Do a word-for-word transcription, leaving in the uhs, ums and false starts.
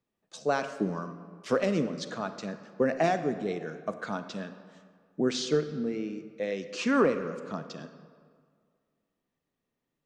platform for anyone's content. We're an aggregator of content. We're certainly a curator of content.